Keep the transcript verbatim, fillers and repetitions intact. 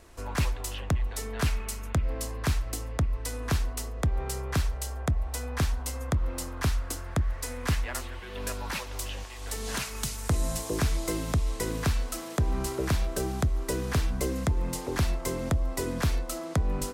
Походу уже никогда. Я разлюблю тебя, походу уже никогда.